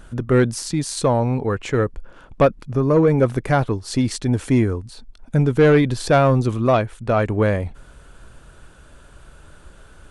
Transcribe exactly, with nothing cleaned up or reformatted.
The birds ceased song or chirp, but the lowing of the cattle ceased in the fields, and the varied sounds of life died away.